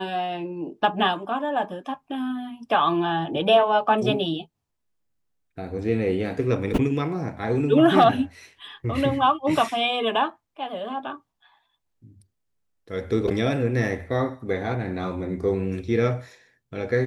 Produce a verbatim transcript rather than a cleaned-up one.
À, tập nào cũng có, đó là thử thách à, chọn à, để đeo à, con Ủa, Jenny á. à còn riêng này nha, tức là mình uống nước mắm á, ai uống nước Đúng mắm rồi, á. uống nước mắm, uống cà phê rồi đó, cái thử thách đó. Rồi tôi còn nhớ nữa nè, có bài hát này nào mình cùng chi đó, gọi là cái